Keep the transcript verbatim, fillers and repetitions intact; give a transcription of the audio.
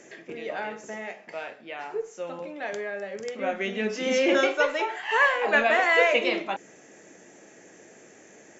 we are this, back. But yeah, so talking like we are like radio, we are radio D J or something. Hi, we're back.